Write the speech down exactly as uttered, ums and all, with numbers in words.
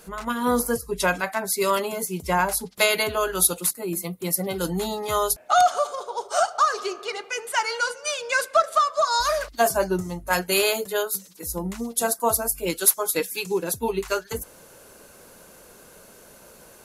mamados de escuchar la canción y decir ya, supérelo, los otros que dicen piensen en los niños. Oh, ¿alguien quiere pensar en los niños, por favor? La salud mental de ellos, que son muchas cosas que ellos por ser figuras públicas les